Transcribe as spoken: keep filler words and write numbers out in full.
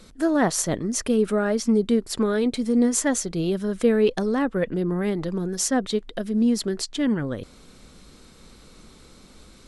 The last sentence gave rise in the Duke's mind to the necessity of a very elaborate memorandum on the subject of amusements generally.